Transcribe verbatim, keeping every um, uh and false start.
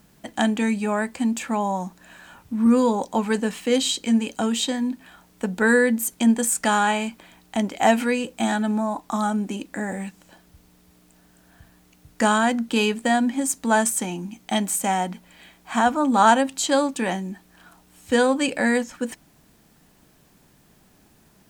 under your control. Rule over the fish in the ocean, the birds in the sky, and every animal on the earth. God gave them his blessing and said, "Have a lot of children. Fill the earth with